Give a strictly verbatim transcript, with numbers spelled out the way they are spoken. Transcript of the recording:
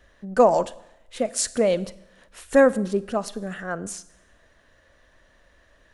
God!" she exclaimed, fervently clasping her hands.